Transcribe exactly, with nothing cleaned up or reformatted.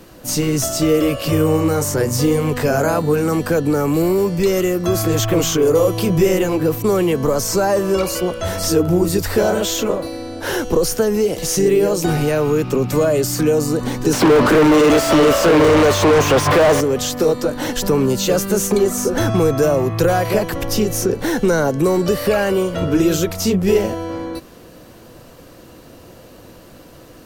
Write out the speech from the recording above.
Те истерики у нас один корабль, нам к одному берегу. Слишком широкий Берингов, но не бросай весла, все будет хорошо. Просто верь, серьезно, я вытру твои слезы. Ты с мокрыми ресницами начнешь рассказывать что-то, что мне часто снится. Мы до утра, как птицы, на одном дыхании, ближе к тебе.